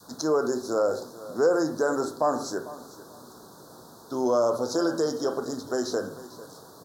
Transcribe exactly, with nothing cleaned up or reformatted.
give this uh, very generous sponsorship to uh, facilitate your participation